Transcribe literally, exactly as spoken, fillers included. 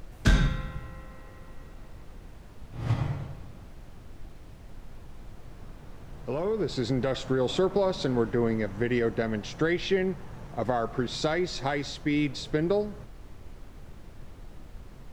Hello, this is Industrial Surplus, and we're doing a video demonstration of our precise high-speed spindle.